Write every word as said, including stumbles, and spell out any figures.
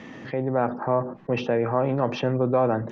خیلی وقتها مشتریها این آپشن رو دارن.